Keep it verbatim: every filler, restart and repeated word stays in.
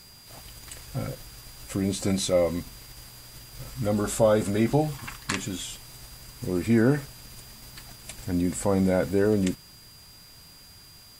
Uh, for instance, um, number five maple, which is over here, and you'd find that there, and you